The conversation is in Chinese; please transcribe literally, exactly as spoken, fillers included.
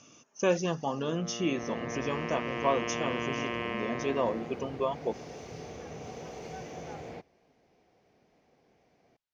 在线仿真器总是将待开发的嵌入式系统连接到一个终端或